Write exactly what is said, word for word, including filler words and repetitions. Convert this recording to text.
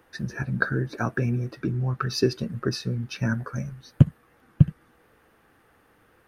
Sanctions had encouraged Albania to be more persistent in pursuing sham claims.